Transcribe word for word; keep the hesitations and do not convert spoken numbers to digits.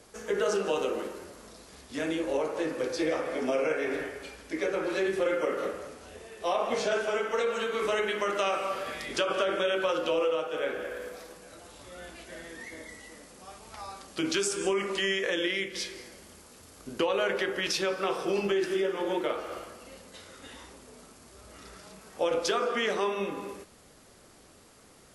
It doesn't bother me. यानी औरतें बच्चे आपके मर रहे हैं तो कहता मुझे नहीं फर्क पड़ता, आपको शायद फर्क पड़े, मुझे कोई फर्क नहीं पड़ता जब तक मेरे पास डॉलर आते रहे। तो जिस मुल्क की एलीट डॉलर के पीछे अपना खून बेच दिया लोगों का, और जब भी हम